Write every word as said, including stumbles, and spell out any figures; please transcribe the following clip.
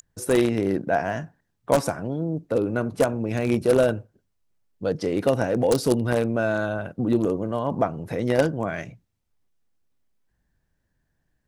thì đã có sẵn từ năm trăm mười hai gi-ga-bai trở lên, và chỉ có thể bổ sung thêm uh, dung lượng của nó bằng thẻ nhớ ngoài.